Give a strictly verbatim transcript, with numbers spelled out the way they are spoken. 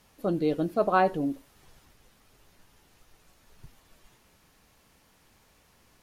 von deren Verbreitung.